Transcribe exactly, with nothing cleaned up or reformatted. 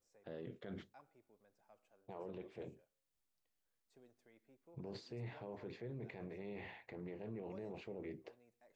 يمكن أقول لك فيلم. بصي، هو في الفيلم كان إيه كان بيغني أغنية مشهورة جدا،